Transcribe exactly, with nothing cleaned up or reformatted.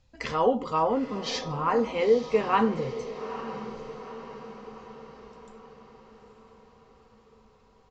graubraun und schmal-hell gerandet.